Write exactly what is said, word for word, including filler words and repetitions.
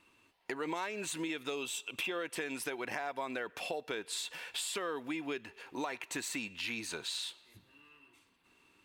It reminds me of those Puritans that would have on their pulpits, "Sir, we would like to see Jesus."